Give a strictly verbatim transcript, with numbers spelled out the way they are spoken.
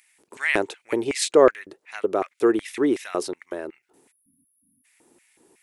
Grant, when he started, had about thirty-three thousand men.